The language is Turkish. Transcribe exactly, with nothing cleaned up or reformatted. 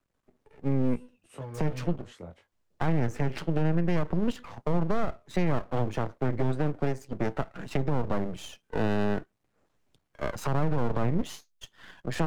Selçuklu, aynen Selçuklu döneminde yapılmış. Orada şey olmuş artık böyle gözlem kulesi gibi ta, şeyde oradaymış. E, saray da oradaymış. Şu